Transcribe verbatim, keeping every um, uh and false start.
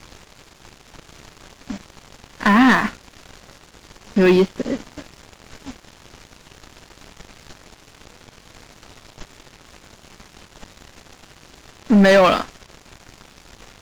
啊，有意思。没有了。